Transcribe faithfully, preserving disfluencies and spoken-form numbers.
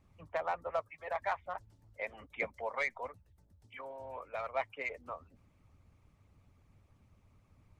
instalando la primera casa en un tiempo récord. Yo la verdad es que no